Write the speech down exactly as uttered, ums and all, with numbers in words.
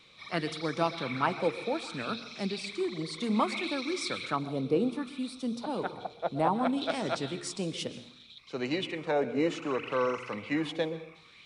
And it's where Doctor Michael Forstner and his students do most of their research on the endangered Houston toad, now on the edge of extinction. So the Houston toad used to occur from Houston